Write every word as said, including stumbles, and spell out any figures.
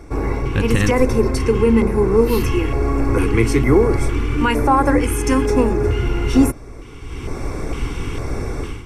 A it tent. is dedicated to the women who ruled here. That makes it yours. My father is still king. He's